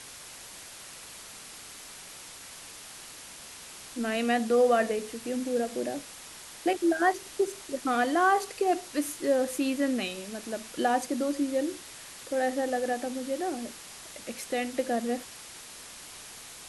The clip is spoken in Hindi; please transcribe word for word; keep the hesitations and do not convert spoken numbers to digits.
नहीं, मैं दो बार देख चुकी हूँ पूरा पूरा। लाइक लास्ट के, हाँ लास्ट के इस सीजन नहीं, मतलब लास्ट के दो सीजन थोड़ा ऐसा लग रहा था मुझे ना, एक्सटेंड कर रहे हैं।